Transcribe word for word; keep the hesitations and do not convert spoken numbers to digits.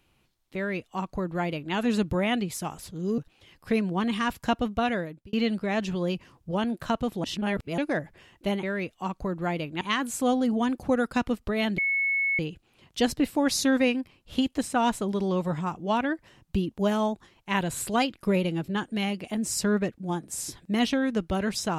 Very awkward writing. Now there's a brandy sauce. Ooh. Cream one half cup of butter and beat in gradually one cup of sugar. Then very awkward writing. Now add slowly one quarter cup of brandy. Just before serving, heat the sauce a little over hot water, beat well, add a slight grating of nutmeg, and serve at once. Measure the butter sauce.